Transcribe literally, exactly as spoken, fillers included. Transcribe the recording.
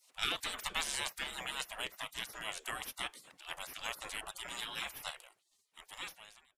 I think the business is being the right focus on those doorsteps and deliver solutions able to meet your life later. And for this reason,